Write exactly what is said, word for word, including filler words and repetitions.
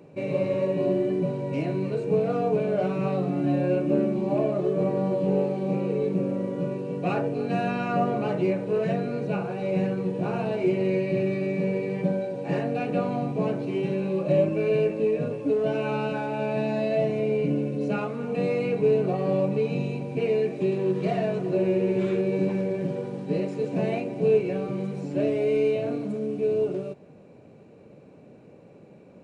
In this world where I'll never more roam. But now, my dear friends, I am tired, and I don't want you ever to cry. Someday we'll all meet here together. This is Hank Williams saying